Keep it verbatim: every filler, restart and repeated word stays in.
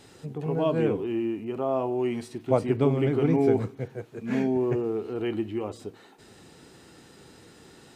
Probabil era o instituție publică, nu, nu religioasă.